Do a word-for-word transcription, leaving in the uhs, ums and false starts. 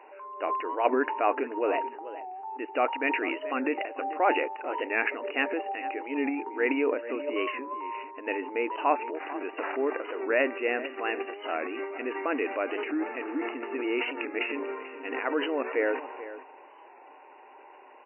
Doctor Robert Falcon Willett. This documentary is funded as a project of the National Campus and Community Radio Association, and that is made possible through the support of the Red Jam Slam Society, and is funded by the Truth and Reconciliation Commission and Aboriginal Affairs